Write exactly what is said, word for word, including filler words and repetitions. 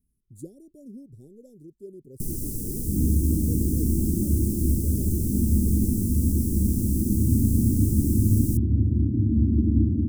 જ્યારે પણ હું ભાંગડા નૃત્યની પ્રસ્તુતિ